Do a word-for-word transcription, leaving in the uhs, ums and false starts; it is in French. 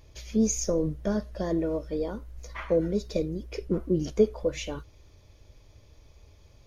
fit son baccalauréat en mécanique où il décrocha.